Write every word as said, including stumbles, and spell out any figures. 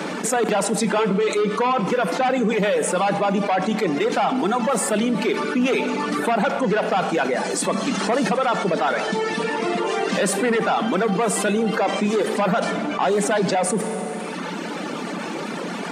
जासूसी कांड में एक और गिरफ्तारी हुई है। समाजवादी पार्टी के नेता मुनव्वर सलीम के पीए फरहत को गिरफ्तार किया गया। इस वक्त की बड़ी खबर आपको बता रहे हैं। एसपी नेता मुनव्वर सलीम का पीए फरहत आईएसआई जासूस